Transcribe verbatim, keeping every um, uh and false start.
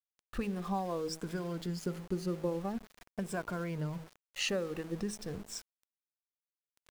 Between the hollows the villages of Bezubova and Zakharino showed in the distance.